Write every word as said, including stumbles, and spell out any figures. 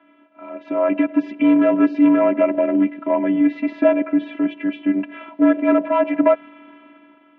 Uh, so I get this email. This email I got about a week ago. I'm a U C Santa Cruz first-year student working on a project about